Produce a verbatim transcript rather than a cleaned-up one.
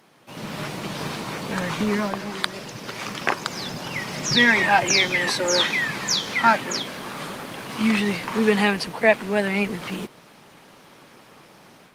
Got a deer out over there. Very hot here in Minnesota. Hot. Usually we've been having some crappy weather, ain't we, Pete?